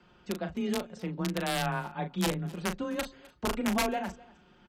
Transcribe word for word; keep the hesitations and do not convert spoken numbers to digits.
Castillo se encuentra aquí en nuestros estudios porque nos va a hablar